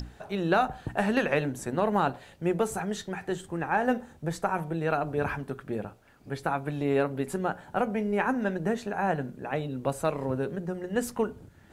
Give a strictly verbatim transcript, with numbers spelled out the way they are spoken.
الا اهل العلم سي نورمال، مي بصح مش محتاج تكون عالم باش تعرف باللي ربي رحمته كبيره، باش تعرف باللي ربي تسمى ربي النعم ما مدهاش العالم، العين البصر مدهم للناس كل.